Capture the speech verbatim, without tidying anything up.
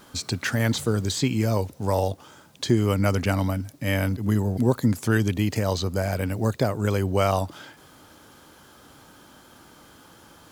to transfer the C E O role to another gentleman. And we were working through the details of that, and it worked out really well.